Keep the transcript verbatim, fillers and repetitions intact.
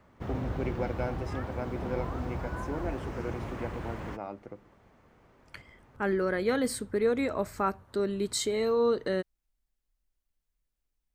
Comunque riguardante sempre l'ambito della comunicazione, alle superiori hai studiato qualcos'altro? Allora, io alle superiori ho fatto il liceo, eh,